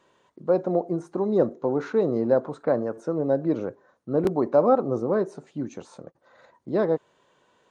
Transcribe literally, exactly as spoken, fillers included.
И поэтому инструмент повышения или опускания цены на бирже на любой товар называется фьючерсами. Я как